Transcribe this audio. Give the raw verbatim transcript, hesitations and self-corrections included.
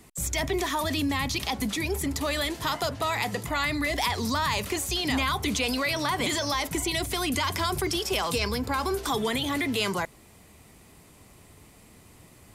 Step into holiday magic at the Drinks and Toyland pop-up bar at the Prime Rib at Live Casino. Now through January eleventh. Visit live casino philly dot com for details. Gambling problem? Call one eight hundred gambler.